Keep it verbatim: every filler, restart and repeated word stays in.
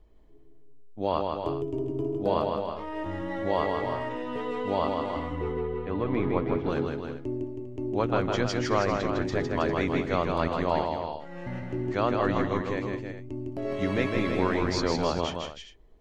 Wah wah wah wah wah. Illumi what the flip. What I'm just trying to protect my baby gone like y'all. Gone, are you okay? You make me worrying so much.